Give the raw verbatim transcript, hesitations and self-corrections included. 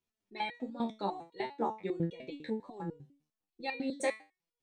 แม้ผู้มอบกอดและปลอบโยนแก่เด็กทุกคนยังมีใจ